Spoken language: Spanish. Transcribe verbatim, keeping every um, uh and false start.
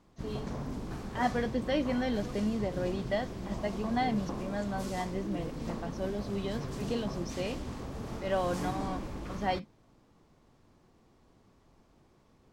Sí. Ah, pero te estaba diciendo de los tenis de rueditas, hasta que una de mis primas más grandes me, me pasó los suyos, fui que los usé, pero no, o sea,